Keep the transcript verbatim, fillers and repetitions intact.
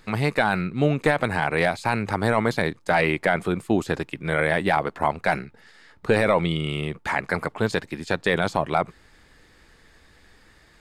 ไม่ให้การมุ่งแก้ปัญหาระยะสั้นทำให้เราไม่ใส่ใจการฟื้นฟูเศรษฐกิจในระยะยาวไปพร้อมกันเพื่อให้เรามีแผนการขับเคลื่อนเศรษฐกิจที่ชัดเจนและสอดรับ